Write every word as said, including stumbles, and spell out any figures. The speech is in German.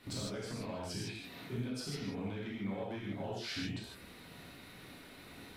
neunzehnhundertsechsundneunzig in der Zwischenrunde gegen Norwegen ausschied.